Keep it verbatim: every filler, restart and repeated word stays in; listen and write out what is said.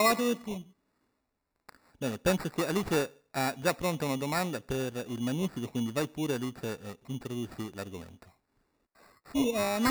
Ciao a tutti. Bene, penso che Alice ha già pronta una domanda per il Magnifico, quindi vai pure Alice e introduci l'argomento. Sì, eh,